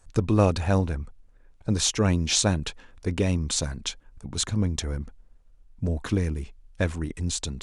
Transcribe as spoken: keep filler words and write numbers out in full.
The blood held him, and the strange scent, the game scent, that was coming to him more clearly every instant.